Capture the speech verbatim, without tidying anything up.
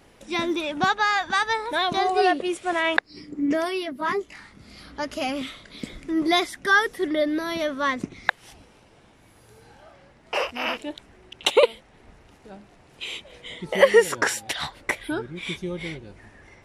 जल्दी बाबा बाबा ना वो वाला पीस बनाएंगे neue Wald. Okay, let's go to the neue Wald. इसको स्टॉप करो। किसी और जगह जाते हैं।